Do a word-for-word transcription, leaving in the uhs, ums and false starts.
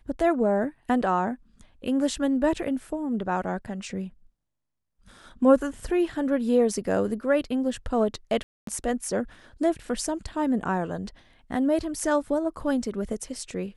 But there were, and are, Englishmen better informed about our country. More than three hundred years ago, the great English poet Edward Spenser lived for some time in Ireland, and made himself well acquainted with its history.